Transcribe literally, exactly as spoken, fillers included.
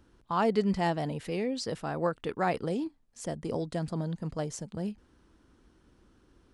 "I didn't have any fears if I worked it rightly," said the old gentleman complacently.